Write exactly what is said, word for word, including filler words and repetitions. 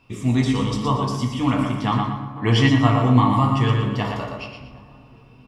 est fondé sur l'histoire de Scipion l'Africain, le général romain vainqueur de Carthage.